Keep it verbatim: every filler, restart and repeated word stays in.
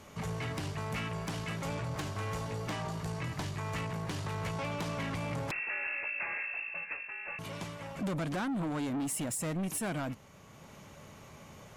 Dobar dan, ovo je emisija Sedmica, rad